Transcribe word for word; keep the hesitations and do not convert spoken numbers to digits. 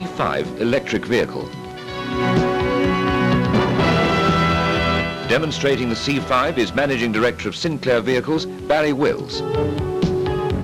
five electric vehicle. Demonstrating the C five is Managing Director of Sinclair Vehicles, Barry Wills.